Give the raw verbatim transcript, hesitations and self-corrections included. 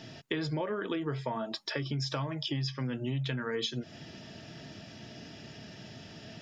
It is moderately refined, taking styling cues from the new generation